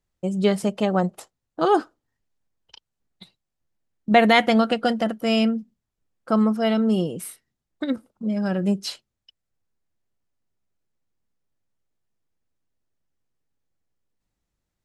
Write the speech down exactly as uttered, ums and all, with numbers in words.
Es- Yo sé que aguanto. Uh, ¿verdad? Tengo que contarte cómo fueron mis, mejor dicho.